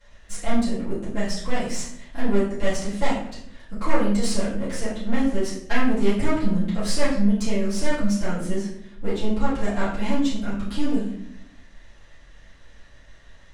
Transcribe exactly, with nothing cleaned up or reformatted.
entered with the best grace and with the best effect, according to certain accepted methods and with the accompaniment of certain material circumstances which in popular apprehension are peculiar